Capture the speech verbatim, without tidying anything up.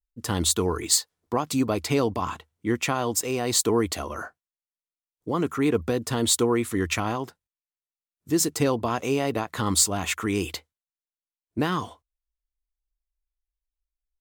Time Stories, brought to you by Talebot, your child's A I storyteller. Want to create a bedtime story for your child? Visit talebot A I dot com slash create. Now.